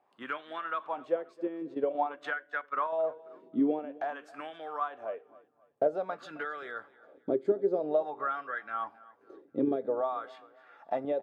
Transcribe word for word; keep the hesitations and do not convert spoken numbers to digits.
You don't want it up on jack stands. You don't want it jacked up at all. You want it at its normal ride height. As I mentioned earlier, my truck is on level ground right now in my garage, and yet